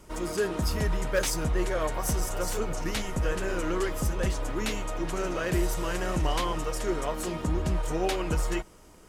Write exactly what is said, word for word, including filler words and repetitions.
So sind hier die Bässe, Digga, was ist das für ein Beat? Deine Lyrics sind echt weak, du beleidigst meine Mom, das gehört zum guten Ton, deswegen